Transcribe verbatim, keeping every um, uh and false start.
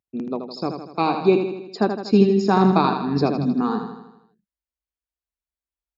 六十八億七千三百五十二萬